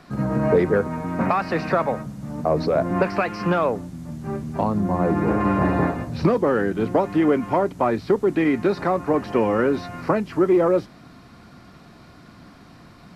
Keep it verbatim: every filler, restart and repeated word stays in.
Dave here? Boss, there's trouble. How's that? Looks like snow. On my way. Snowbird is brought to you in part by Super D Discount Drugstores, French Riviera.